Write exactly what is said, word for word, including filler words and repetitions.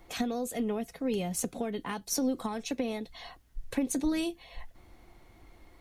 Tunnels in North Korea supported absolute contraband, principally